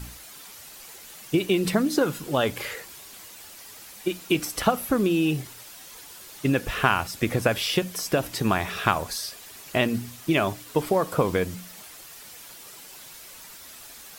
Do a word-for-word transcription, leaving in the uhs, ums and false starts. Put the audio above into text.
In terms of, like, it, it's tough for me in the past because I've shipped stuff to my house. And, you know, before COVID,